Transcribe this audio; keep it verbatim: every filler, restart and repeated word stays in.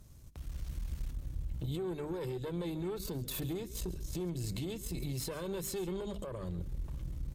Yiwen wahil amaynut n teflit timezgit yesɛan asirem ameqqran.